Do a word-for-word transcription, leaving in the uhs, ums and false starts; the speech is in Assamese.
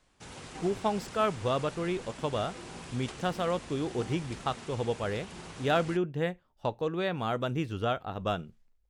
কুসংস্কাৰ, ভুৱা বাতৰি অথবা মিথ্যাচাৰতকৈও অধিক বিষাক্ত হ'ব পাৰে, ইয়াৰ বিৰুদ্ধে সকলোৱে মাৰ বান্ধি যুঁজাৰ আহ্বান